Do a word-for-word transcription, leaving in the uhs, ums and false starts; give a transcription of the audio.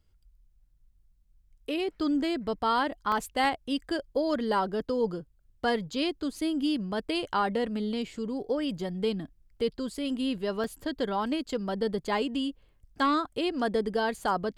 एह् तुं'दे बपार आस्तै इक होर लागत होग, पर जे तुसें गी मते आर्डर मिलने शुरू होई जंदे न ते तुसें गी व्यवस्थत रौह्‌ने च मदद चाहिदी, तां एह् मददगार साबत